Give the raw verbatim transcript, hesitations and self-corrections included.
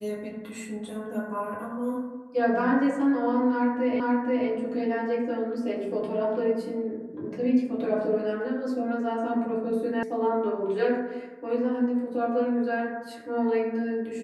diye bir düşüncem de var ama Ya bence sen o anlarda en çok eğleneceksen onu seç. Fotoğraflar için tabii ki fotoğraflar önemli ama sonra zaten profesyonel falan da olacak. O yüzden hani fotoğrafların güzel çıkma olayını